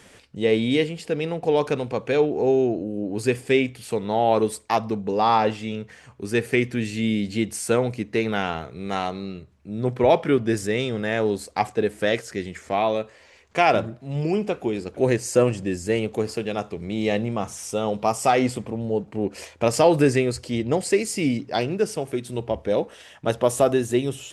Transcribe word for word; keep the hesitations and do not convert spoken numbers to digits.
E aí a gente também não coloca no papel o- o- os efeitos sonoros, a dublagem, os efeitos de, de edição que tem na, na, no próprio desenho, né? Os After Effects que a gente fala. Cara, Uhum. muita coisa. Correção de desenho, correção de anatomia, animação, passar isso para passar os desenhos que não sei se ainda são feitos no papel, mas passar desenhos